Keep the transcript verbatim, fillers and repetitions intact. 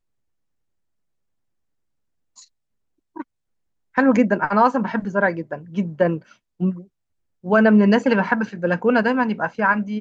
حلو جدا، انا اصلا بحب الزرع جدا جدا. وانا من الناس اللي بحب في البلكونه دايما يبقى في عندي